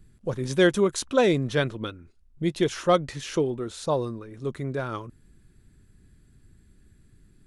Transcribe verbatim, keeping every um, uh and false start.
"What is there to explain, gentlemen?" Mitya shrugged his shoulders sullenly, looking down.